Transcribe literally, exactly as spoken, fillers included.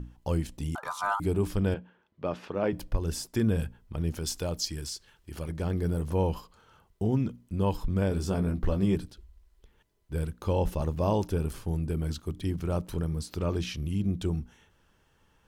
AfD gerufene Befreit Palästina Manifestations die vergangene Woche und noch mehr seien planiert. Der Co-Verwalter von dem Exekutivrat von dem australischen Judentum,